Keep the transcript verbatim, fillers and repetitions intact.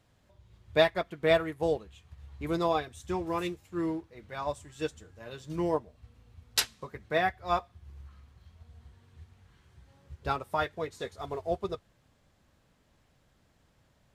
back up to battery voltage, even though I am still running through a ballast resistor. That is normal. Hook it back up down to five point six. I'm going to open the